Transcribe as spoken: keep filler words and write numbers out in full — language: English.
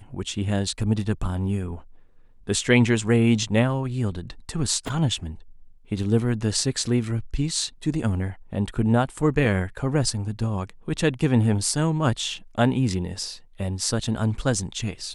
which he has committed upon you." The stranger's rage now yielded to astonishment. He delivered the six-livre piece to the owner, and could not forbear caressing the dog, which had given him so much uneasiness and such an unpleasant chase.